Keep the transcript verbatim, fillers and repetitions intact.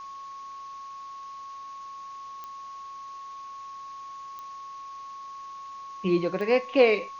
Sí, yo creo que, que